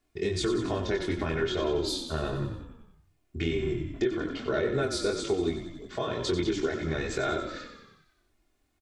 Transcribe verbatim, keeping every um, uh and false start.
in certain contexts, we find ourselves um, being different, right? And that's that's totally fine. So we just recognize that.